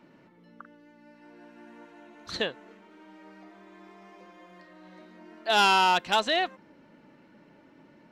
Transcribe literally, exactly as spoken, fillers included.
uh, Kazir?